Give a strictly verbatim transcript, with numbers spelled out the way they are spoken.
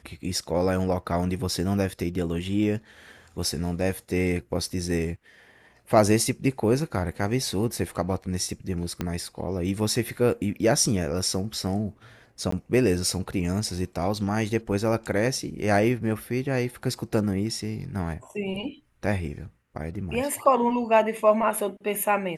que escola é um local onde você não deve ter ideologia, você não deve ter, posso dizer, fazer esse tipo de coisa, cara, que é absurdo você ficar botando esse tipo de música na escola e você fica, e, e assim, elas são, são, são, beleza, são crianças e tal, mas depois ela cresce e aí meu filho aí fica escutando isso e não é Sim. terrível, pai é E a demais. escola, um lugar de formação do pensamento?